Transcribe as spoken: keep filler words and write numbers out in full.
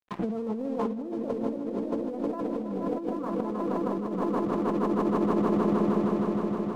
Era una niña muy